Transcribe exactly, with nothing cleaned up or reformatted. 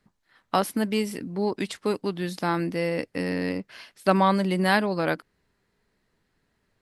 Aslında biz bu üç boyutlu düzlemde e, zamanı lineer olarak